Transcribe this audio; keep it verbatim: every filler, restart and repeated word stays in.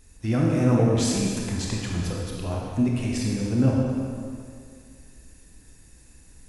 The young animal receives the constituents of its blood in the casing of the milk.